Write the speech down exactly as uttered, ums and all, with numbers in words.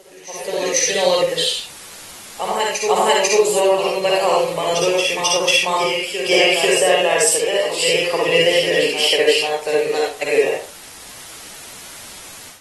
Haftanın üç günü olabilir. Ama hani çok, ama hani çok zor durumda kaldım. Bana dört gün çalışmam gerekiyor, gerekiyor derlerse de o şeyi kabul edebilirim iş çalışmaklarına göre.